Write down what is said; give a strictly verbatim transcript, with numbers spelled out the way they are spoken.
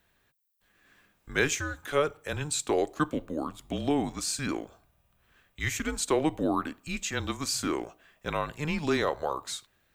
Measure, cut, and install cripple boards below the sill. You should install a board at each end of the sill and on any layout marks